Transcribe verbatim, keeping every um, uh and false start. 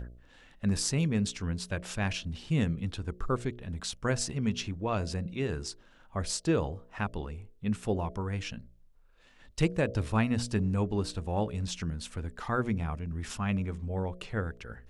And the same instruments that fashioned him into the perfect and express image he was and is are still, happily, in full operation. Take that divinest and noblest of all instruments for the carving out and refining of moral character,